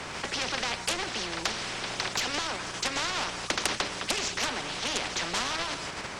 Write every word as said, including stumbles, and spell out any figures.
appear for that interview tomorrow. Tomorrow. He's coming here tomorrow.